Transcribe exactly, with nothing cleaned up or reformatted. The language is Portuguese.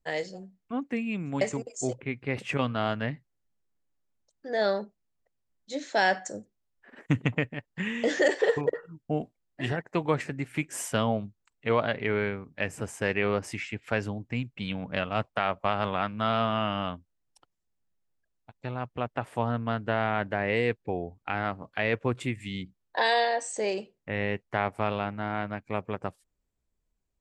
personagem. Não tem Mas, muito o que questionar, né? não, de fato. O- o- já que tu gosta de ficção, eu, eu, essa série eu assisti faz um tempinho. Ela tava lá na aquela plataforma da, da Apple, a, a Apple T V. Ah, sei. É, tava lá na, naquela plataforma.